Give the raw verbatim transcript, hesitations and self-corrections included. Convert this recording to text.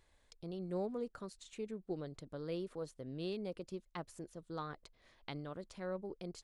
any normally constituted woman to believe was the mere negative absence of light, and not a terrible entity